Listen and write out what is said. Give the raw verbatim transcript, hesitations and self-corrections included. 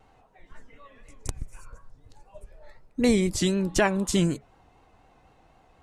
历经将近